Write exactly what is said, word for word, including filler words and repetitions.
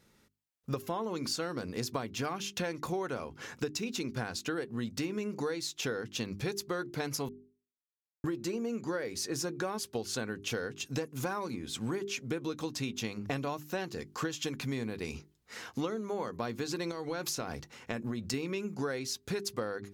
The following sermon is by Josh Tancordo, the teaching pastor at Redeeming Grace Church in Pittsburgh, Pennsylvania. Redeeming Grace is a gospel-centered church that values rich biblical teaching and authentic Christian community. Learn more by visiting our website at redeeming grace pittsburgh